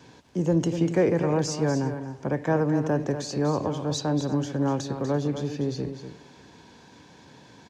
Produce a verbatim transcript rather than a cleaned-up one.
Identifica i relaciona, per a cada unitat d'acció, els vessants emocionals, psicològics i físics.